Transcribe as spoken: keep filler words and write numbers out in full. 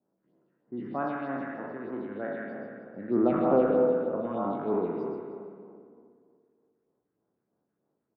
He's funny man, also he right, and do laughter among the audience.